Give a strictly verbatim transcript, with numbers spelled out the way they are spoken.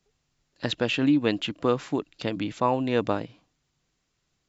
especially when cheaper food can be found nearby